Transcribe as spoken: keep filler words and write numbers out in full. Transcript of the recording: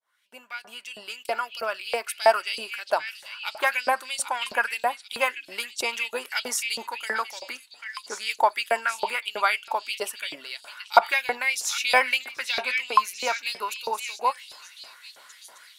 दिन बाद ये जो लिंक है ना ऊपर वाली ये एक्सपायर हो जाएगी, खत्म। अब क्या करना है तुम्हें, इसको ऑन कर देना है, ठीक है। लिंक चेंज हो गई। अब इस लिंक को कर लो कॉपी, क्योंकि ये कॉपी करना हो गया, इनवाइट कॉपी जैसे कर लिया। अब क्या करना है, इस शेयर लिंक पे जाके तुम इजीली अपने दोस्तों दोस्तों को